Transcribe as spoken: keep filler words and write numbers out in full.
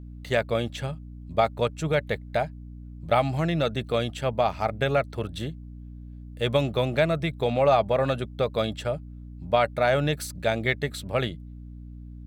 ଠିଆକଇଁଛ ବା Kachuga tecta, Brahmani ନଦୀ କଇଁଛ ବା ହାର୍ଡେଲା ଥୁର୍ଜୀ, ଏବଂ ଗଙ୍ଗା ନଦୀ କୋମଳ ଆବରଣଯୁକ୍ତ କଇଁଛ ବା ଟ୍ରାୟୋନିକ୍ସ ଗାଙ୍ଗେଟିକସ୍ ଭଳି